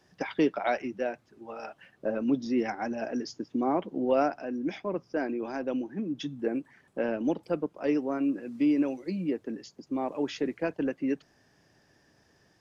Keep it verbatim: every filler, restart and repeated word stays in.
تحقيق عائدات ومجزية على الاستثمار. والمحور الثاني وهذا مهم جدا مرتبط أيضا بنوعية الاستثمار أو الشركات التي